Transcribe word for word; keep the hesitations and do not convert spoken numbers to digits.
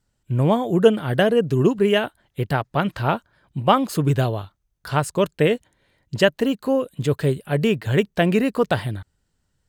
ᱱᱚᱶᱟ ᱩᱰᱟᱹᱱ ᱟᱰᱟ ᱨᱮ ᱫᱩᱲᱩᱵ ᱨᱮᱭᱟᱜ ᱮᱴᱟᱜ ᱯᱟᱱᱛᱷᱟ ᱵᱟᱝ ᱥᱩᱵᱤᱫᱷᱟᱣᱟ, ᱠᱷᱟᱥ ᱠᱚᱨᱛᱮ ᱡᱟᱛᱨᱤ ᱠᱚ ᱡᱚᱠᱷᱮᱡ ᱟᱹᱰᱤ ᱜᱷᱟᱹᱲᱤᱡ ᱛᱟᱸᱜᱤ ᱨᱮ ᱠᱚ ᱛᱟᱦᱮᱱᱟ ᱾